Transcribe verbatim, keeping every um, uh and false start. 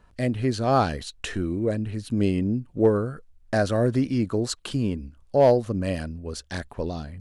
And his eyes, too, and his mien, were, as are the eagle's, keen. All the man was aquiline.